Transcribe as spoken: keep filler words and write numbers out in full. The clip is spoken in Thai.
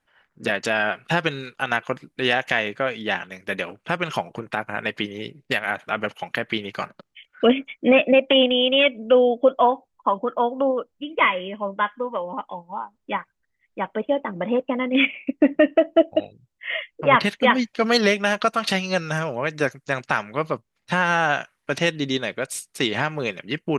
อยากจะถ้าเป็นอนาคตระยะไกลก็อีกอย่างหนึ่งแต่เดี๋ยวถ้าเป็นของคุณตั๊กนะในปีนี้อย่างอ่ะเอาแบบของแค่ปีนี้ก่อนเว้ยในในปีนี้นี่ดูคุณโอ๊กของคุณโอ๊กดูยิ่งใหญ่ของตั๊กดูแบบว่าอ๋ออยากอยากไปเที่ยวต่างประเทศกันนั่นเอง โอ้ ต่า อยากงประเทศก็อยากไม่ก็ไม่เล็กนะก็ต้องใช้เงินนะครับผมว่าอย่างอย่างต่ำก็แบบถ้าประเทศดีๆหน่อยก็สี่ห้าหมื่นแบบญี่ปุ่น